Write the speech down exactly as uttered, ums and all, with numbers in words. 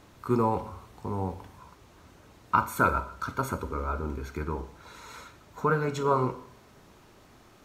具のこの厚さが、硬さとかがあるんですけど、これが一番